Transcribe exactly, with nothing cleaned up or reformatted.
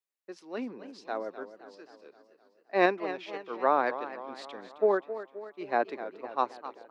His lameness, however, persisted, and when the ship arrived in an eastern port, he had to go to the hospital.